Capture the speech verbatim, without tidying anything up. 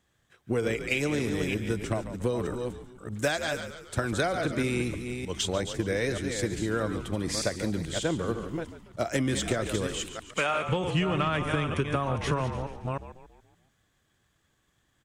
where they alienated the Trump voter. That uh, turns out to be, looks like today, as we sit here on the twenty-second of December, uh, a miscalculation. Uh, both you and I think that Donald Trump